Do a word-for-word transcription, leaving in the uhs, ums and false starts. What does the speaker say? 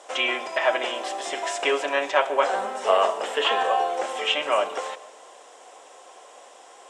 Do you have any specific skills in any type of weapons? Uh, a fishing rod. A fishing rod.